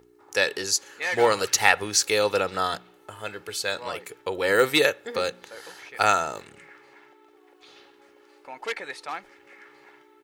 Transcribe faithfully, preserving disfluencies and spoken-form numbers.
that is yeah, more on the taboo scale that I'm not one hundred percent like aware of yet, but so, oh, um going quicker this time.